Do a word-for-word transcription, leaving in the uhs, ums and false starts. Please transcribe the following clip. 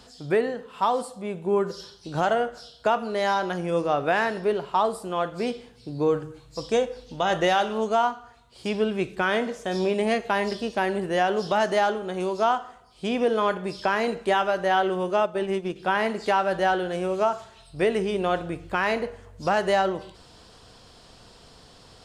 will house be good, घर कब नया नहीं होगा, when will house not be good, okay, वह दयालु होगा, he will be kind, same meaning है kind की, kind मीन्स दयालु, वह दयालु नहीं होगा, he will not be kind, क्या वह दयालु होगा, will he be kind, क्या वह दयालु नहीं होगा, will he not be kind, वह दयालु